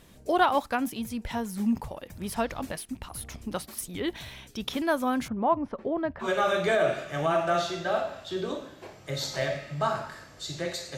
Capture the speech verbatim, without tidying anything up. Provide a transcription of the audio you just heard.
Oder auch ganz easy per Zoom-Call, wie es halt am besten passt. Das Ziel, die Kinder sollen schon morgens ohne Kaffee... Another girl. And what does she do? She do? A step back. She takes